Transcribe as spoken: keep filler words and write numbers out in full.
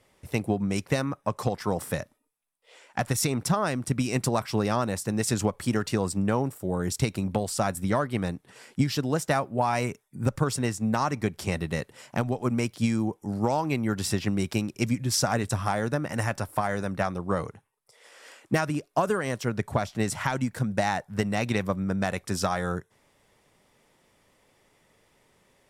I think will make them a cultural fit. At the same time, to be intellectually honest, and this is what Peter Thiel is known for, is taking both sides of the argument, you should list out why the person is not a good candidate and what would make you wrong in your decision-making if you decided to hire them and had to fire them down the road. Now, the other answer to the question is, how do you combat the negative of mimetic desire?